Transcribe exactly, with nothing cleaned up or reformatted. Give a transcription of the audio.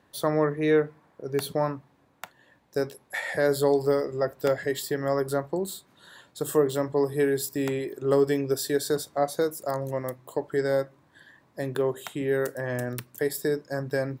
somewhere here, uh, this one that has all the like the H T M L examples. So for example, here is the loading the C S S assets. I'm gonna copy that and go here and paste it, and then